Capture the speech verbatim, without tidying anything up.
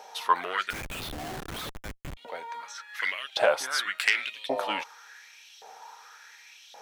For more than just from our tests, we came to the conclusion